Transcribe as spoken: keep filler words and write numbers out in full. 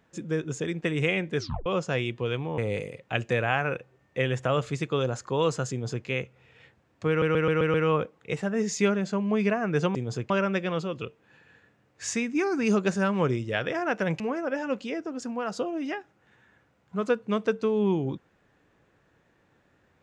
de, de ser inteligentes, cosas, y podemos eh, alterar el estado físico de las cosas y no sé qué. Pero, pero, pero, pero, pero esas decisiones son muy grandes, son no sé qué, más grandes que nosotros. Si Dios dijo que se va a morir ya, déjala tranquila, déjalo quieto, que se muera solo y ya. No te, no te tú...